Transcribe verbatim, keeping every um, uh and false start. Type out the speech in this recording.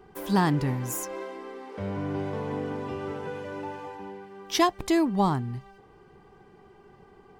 Flanders. Chapter one.